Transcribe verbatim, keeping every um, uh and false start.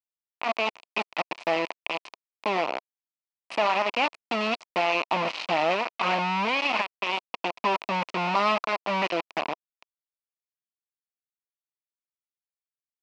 Okay, so it's four. So I have a guest for you today on the show. I'm really happy to be talking to Margaret Middleton.